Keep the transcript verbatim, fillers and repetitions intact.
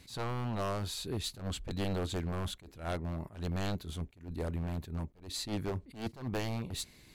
Então, nós estamos pedindo aos irmãos que tragam alimentos, um quilo de alimento não perecível, e também